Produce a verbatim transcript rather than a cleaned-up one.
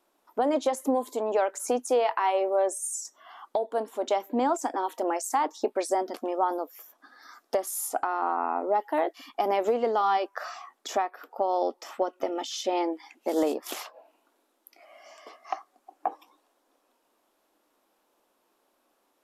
When I just moved to New York City, I was open for Jeff Mills, and after my set, he presented me one of this uh, record, and I really like a track called What the Machine Believe.